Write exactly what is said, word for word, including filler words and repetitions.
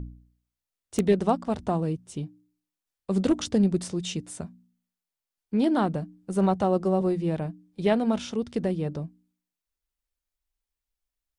Тебе два квартала идти. Вдруг что-нибудь случится? Не надо, замотала головой Вера, я на маршрутке доеду.